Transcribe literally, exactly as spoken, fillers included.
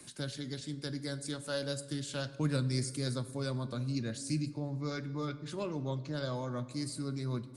mesterséges intelligencia fejlesztése, hogyan néz ki ez a folyamat a híres Silicon völgyből, és valóban kell-e arra készülni, hogy